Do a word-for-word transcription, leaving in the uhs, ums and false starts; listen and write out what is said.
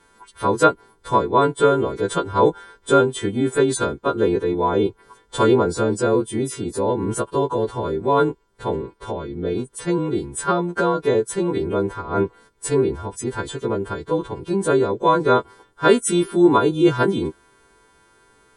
否則台灣將來嘅出口將處於非常不利嘅地位。蔡英文上晝主持咗五十多個台灣同台美青年參加嘅青年論壇，青年學子提出嘅問題都同經濟有關㗎。喺智庫米爾肯言